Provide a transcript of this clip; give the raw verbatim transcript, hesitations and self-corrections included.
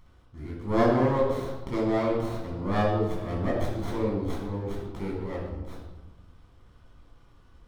The Ecuador, canals, and rapids are much the same as those of Cape Rapids.